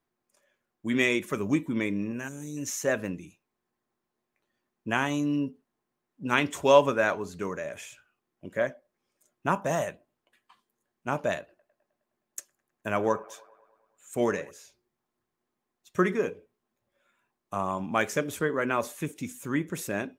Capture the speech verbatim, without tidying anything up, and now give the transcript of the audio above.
We made, for the week, we made nine seventy. nine twelve of that was DoorDash. Okay? Not bad. Not bad. And I worked four days. It's pretty good. Um, my acceptance rate right now is fifty-three percent.